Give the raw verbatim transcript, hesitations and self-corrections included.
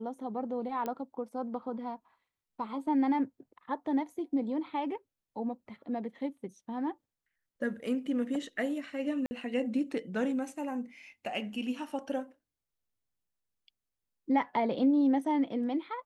اخلصها برضه وليها علاقه بكورسات باخدها. فحاسه ان انا حاطه نفسي في مليون حاجه وما بتخ... ما بتخفش، فاهمه؟ طب انتي مفيش اي حاجة من الحاجات دي تقدري مثلا تأجليها فترة؟ لا، لاني مثلا المنحه